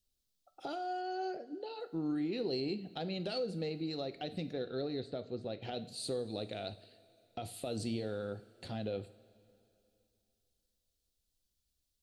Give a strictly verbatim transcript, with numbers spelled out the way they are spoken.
Uh, not really. I mean, that was maybe like I think their earlier stuff was like had sort of like a a fuzzier kind of